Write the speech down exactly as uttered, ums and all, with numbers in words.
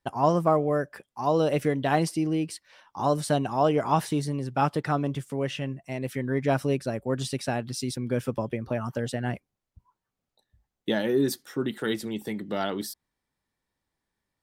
all of our work, all of, if you're in dynasty leagues, all of a sudden, all your offseason is about to come into fruition. And if you're in redraft leagues, like we're just excited to see some good football being played on Thursday night. Yeah, it is pretty crazy when you think about it. We